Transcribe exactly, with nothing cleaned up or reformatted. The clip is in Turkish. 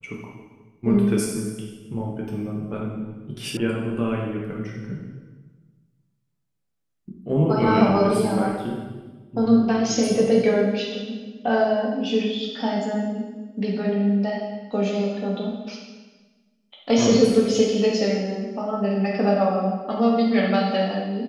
Çok multitasking muhabbetinden ben iki işi bir arada daha iyi yapıyorum çünkü. Onu Bayağı havalı öğrenebilirsin ya. belki. Onu ben şeyde de görmüştüm. Ee, Jujutsu Kaisen'in bir bölümünde Gojo yapıyordu. Aşırı hızlı bir şekilde çevirmeli falan dedim. Ne kadar havalı. Ama bilmiyorum, ben dener miyim?